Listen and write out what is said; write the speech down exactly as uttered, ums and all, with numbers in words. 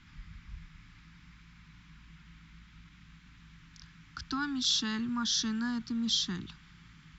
кто мишель машина это мишель